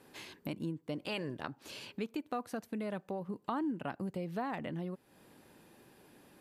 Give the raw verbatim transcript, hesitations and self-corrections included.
Men inte en enda. Viktigt var också att fundera på hur andra ute i världen har gjort.